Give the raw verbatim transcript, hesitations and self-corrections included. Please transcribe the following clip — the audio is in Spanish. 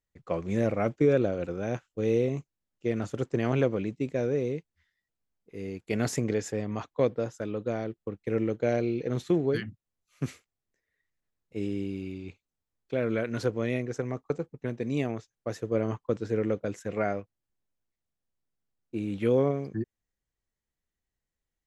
Comida rápida, la verdad fue que nosotros teníamos la política de eh, que no se ingresen mascotas al local, porque era un local, era un Subway, Sí. y claro, la- no se podían ingresar mascotas porque no teníamos espacio para mascotas, era un local cerrado. Y yo, Sí.